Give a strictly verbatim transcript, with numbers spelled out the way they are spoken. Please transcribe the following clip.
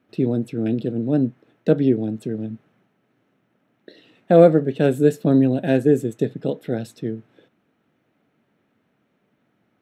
T one through n given one, W one through n. However, because this formula as is is difficult for us to